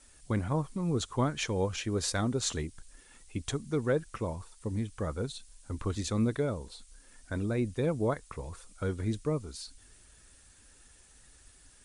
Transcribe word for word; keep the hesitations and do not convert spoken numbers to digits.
When Hoffmann was quite sure she was sound asleep, he took the red cloth from his brothers and put it on the girls, and laid their white cloth over his brothers.